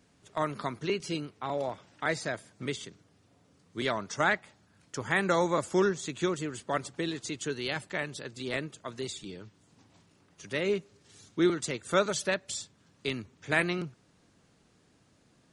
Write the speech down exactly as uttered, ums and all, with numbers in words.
on completing our I S A F mission. We are on track to hand over full security responsibility to the Afghans at the end of this year. Today, we will take further steps in planning